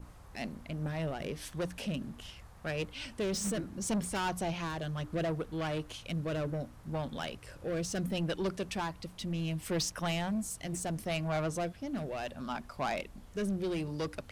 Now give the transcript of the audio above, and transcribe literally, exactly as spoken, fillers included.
in, in my life with kink, right? There's some some thoughts I had on like what I would like and what I won't won't like, or something that looked attractive to me in first glance, and something where I was like, you know what, I'm not quite, doesn't really look